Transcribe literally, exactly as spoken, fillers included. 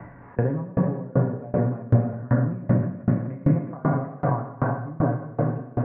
Sitting on the floor.